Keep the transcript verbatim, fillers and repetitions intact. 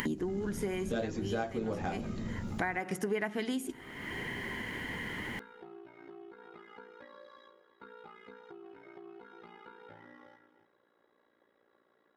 y dulces. That is exactly what happened. Para que estuviera feliz.